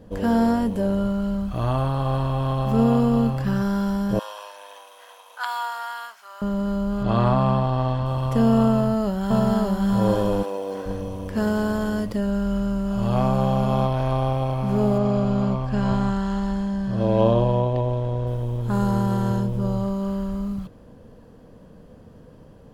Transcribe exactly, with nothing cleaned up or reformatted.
Kado Voka Avo Doa Kado Voka Avo